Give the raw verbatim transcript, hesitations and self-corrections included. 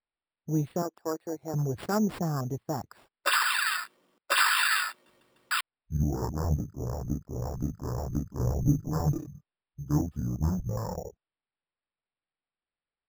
We shall torture him with some sound effects. You are grounded, grounded, grounded, grounded, grounded, grounded. Go to your room now.